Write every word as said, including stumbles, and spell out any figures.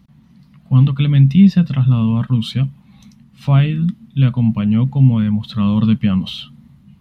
Cuando Clementi se trasladó a Rusia, Field le acompañó como demostrador de pianos.